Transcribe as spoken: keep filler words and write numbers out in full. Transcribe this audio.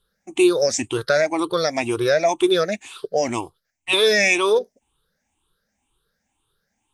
contigo, o si tú estás de acuerdo con la mayoría de las opiniones o no. Pero